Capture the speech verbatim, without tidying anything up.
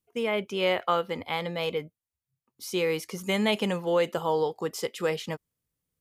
the idea of an animated series, because then they can avoid the whole awkward situation of